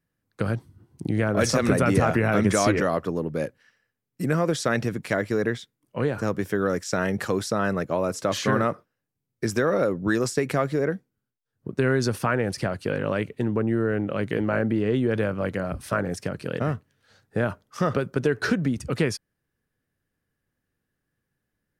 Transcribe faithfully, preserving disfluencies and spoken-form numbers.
Go ahead. You got I something on top of your head. I'm jaw dropped a little bit. You know how there's scientific calculators? Oh, yeah. To help you figure like sine, cosine, like all that stuff sure. growing up. Is there a real estate calculator? There is a finance calculator. Like in when you were in like in my M B A, you had to have like a finance calculator. Huh. Yeah. Huh. But but there could be. Okay. So